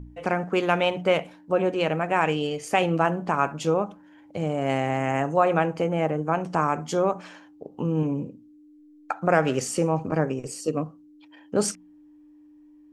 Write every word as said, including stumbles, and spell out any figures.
tranquillamente, voglio dire, magari sei in vantaggio, eh, vuoi mantenere il vantaggio, mm, bravissimo, bravissimo. Lo